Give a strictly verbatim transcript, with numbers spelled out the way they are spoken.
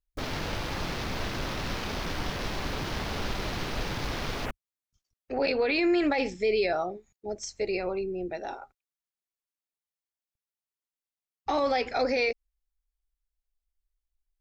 Wait, what do you mean by video? What's video? What do you mean by that? Oh, like, okay.